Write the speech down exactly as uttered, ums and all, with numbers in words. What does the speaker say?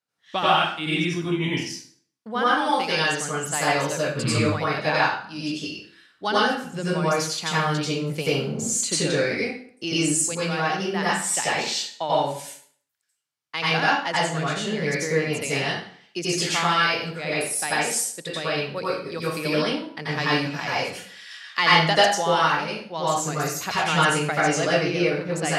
But it is good news. One, One more thing I just wanted to say also to your point about Yuki. One of the most challenging things to do is when you are in that state of anger as an emotion, you're experiencing it, is to try and create space between what you're feeling and how you behave. And that's why, whilst the most patronising phrase you'll ever hear, people say,